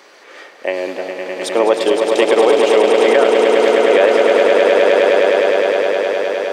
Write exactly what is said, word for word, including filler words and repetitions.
And I'm just going to let you take it away and show what you got.